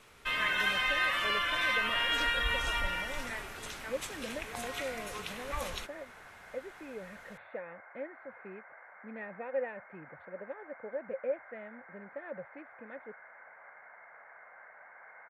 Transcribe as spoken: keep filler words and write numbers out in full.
יש כאן באמת, כמו שהבנה אותו עכשיו, איזושהי הקשה אינסופית מן העבר אל העתיד. עכשיו, הדבר הזה קורה בעצם, זה נמצא על הבסיס כמעט של